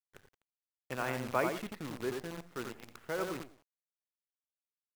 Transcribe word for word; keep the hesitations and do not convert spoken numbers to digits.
And I invite you to listen for the incredibly